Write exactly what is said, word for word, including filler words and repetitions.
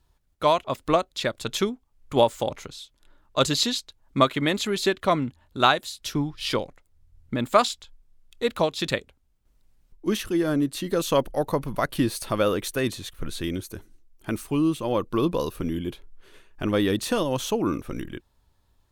God of Blood Chapter to, Dwarf Fortress. Og til sidst mockumentary-sitcomen Life's Too Short. Men først et kort citat. Udskrigeren i Tigersop Okopvakist har været ekstatisk på det seneste. Han frydes over et blodbad for nyligt. Han var irriteret over solen for nyligt.